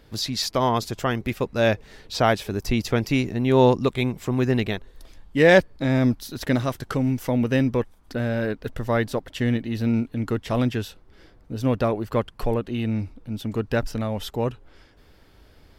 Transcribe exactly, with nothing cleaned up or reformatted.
Obviously stars to try and beef up their sides for the T twenty, and you're looking from within again. Yeah, um, it's, it's going to have to come from within, but uh, it provides opportunities and, and good challenges. There's no doubt we've got quality and, and some good depth in our squad.